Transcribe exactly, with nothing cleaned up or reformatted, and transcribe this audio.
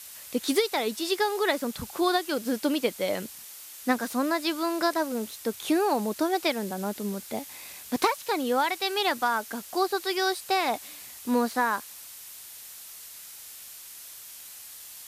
で気づいたらいちじかんぐらいその特報だけをずっと見てて、なんかそんな自分が多分きっとキュンを求めてるんだなと思って、まあ、確かに言われてみれば学校卒業してもうさ